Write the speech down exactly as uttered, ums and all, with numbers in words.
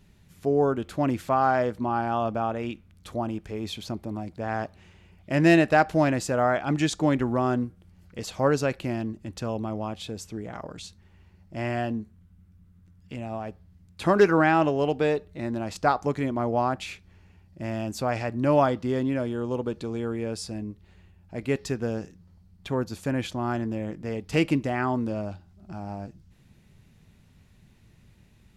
four to twenty-five mile, about eight twenty pace or something like that. And then at that point I said, all right, I'm just going to run as hard as I can until my watch says three hours. And, you know, I turned it around a little bit and then I stopped looking at my watch. And so I had no idea. And, you know, you're a little bit delirious. And I get to the, towards the finish line and they they had taken down the, uh,